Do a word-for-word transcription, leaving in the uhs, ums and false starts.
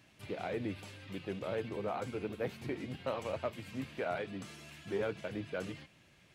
geeinigt. Mit dem einen oder anderen Rechteinhaber habe ich mich geeinigt. Mehr kann ich da nicht